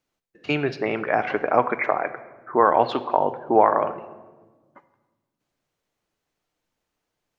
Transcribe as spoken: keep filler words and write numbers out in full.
The team is named after the Auca tribe, who are also called Huaorani.